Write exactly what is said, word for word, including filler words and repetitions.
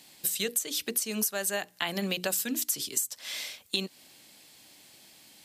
vierzig bzw. ein Meter fünfzig ist. In